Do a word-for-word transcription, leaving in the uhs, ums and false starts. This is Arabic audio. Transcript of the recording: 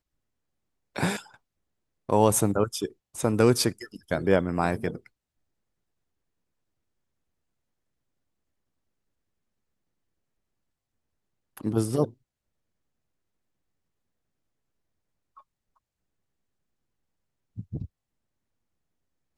هو سندوتش سندوتش الجبنة كان بيعمل معايا كده. بالظبط.